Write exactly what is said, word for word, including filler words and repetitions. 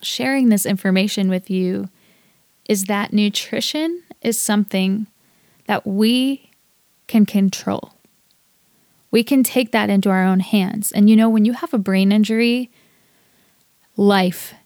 sharing this information with you is that nutrition is something that we can control. We can take that into our own hands. And you know, when you have a brain injury, life